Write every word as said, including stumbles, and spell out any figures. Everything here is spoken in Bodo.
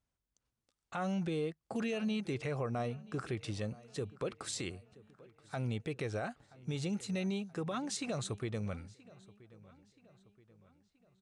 आं बे कुरियारनि दैथायहरनाय गोख्रैथिजों जोबोद खुसि। आंनि पेकेजआ मिजिं थिनायनि गोबां सिगां सफैदोंमोन।